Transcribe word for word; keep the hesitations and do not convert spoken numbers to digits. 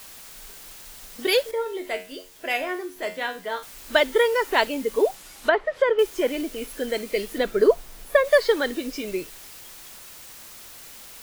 Break డౌన్లు తగ్గి ప్రయాణం సజావుగా భద్రంగా సాగేందుకు బస్సు సర్వీస్ చర్యలు తీసుకుందని తెలిసినప్పుడు సంతోషం అనిపించింది.